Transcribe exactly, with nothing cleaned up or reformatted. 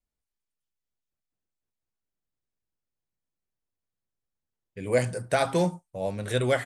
الوحدة بتاعته هو من غير وحدة.